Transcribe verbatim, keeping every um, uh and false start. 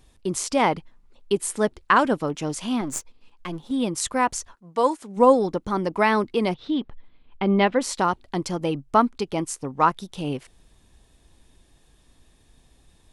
Instead, it slipped out of Ojo's hands, and he and Scraps both rolled upon the ground in a heap and never stopped until they bumped against the rocky cave.